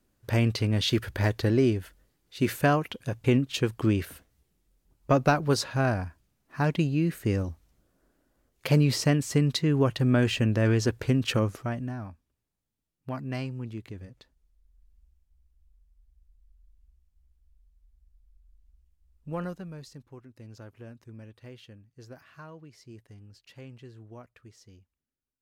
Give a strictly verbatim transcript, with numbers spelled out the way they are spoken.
Painting as she prepared to leave, she felt a pinch of grief. But that was her. How do you feel? Can you sense into what emotion there is a pinch of right now? What name would you give it? One of the most important things I've learned through meditation is that how we see things changes what we see.